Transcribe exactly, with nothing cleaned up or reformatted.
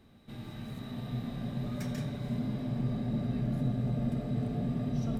Щоб